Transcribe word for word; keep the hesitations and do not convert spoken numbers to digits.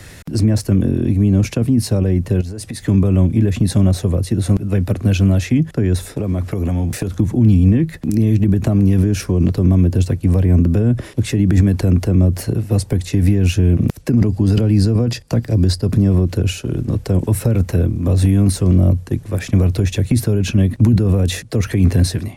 z miastem i gminą Szczawnica, ale i też ze Spiską Belą i Leśnicą na Słowacji. To są dwaj partnerzy nasi. To jest w ramach programu środków unijnych. Jeśli by tam nie wyszło, no to mamy też taki wariant B. Chcielibyśmy ten temat w aspekcie wieży w tym roku zrealizować, tak aby stopniowo też no, tę ofertę bazującą na tych właśnie wartościach historycznych budować troszkę intensywniej.